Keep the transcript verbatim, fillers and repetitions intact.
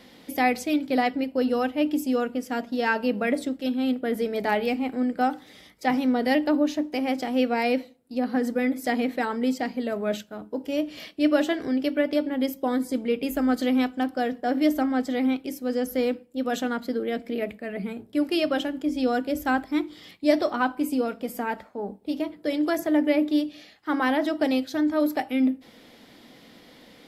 Side से इनके life में कोई और है, किसी और के साथ ये आगे बढ़ चुके हैं, इन पर जिम्मेदारियां हैं उनका, चाहे मदर का हो सकता है, चाहे वाइफ या हस्बैंड, चाहे फैमिली, चाहे लवर्स का। ओके, ये पर्सन उनके प्रति अपना रिस्पॉन्सिबिलिटी समझ रहे हैं, अपना कर्तव्य समझ रहे हैं, इस वजह से ये पर्सन आपसे दूरियां क्रिएट कर रहे हैं, क्योंकि ये पर्सन किसी और के साथ हैं या तो आप किसी और के साथ हो। ठीक है, तो इनको ऐसा लग रहा है कि हमारा जो कनेक्शन था उसका एंड